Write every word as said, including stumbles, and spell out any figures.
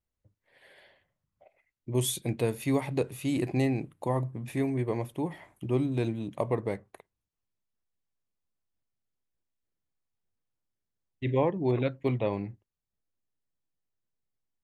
بص، انت في واحدة في اتنين كوعك فيهم بيبقى مفتوح، دول للأبر باك. في بار ولات بول داون.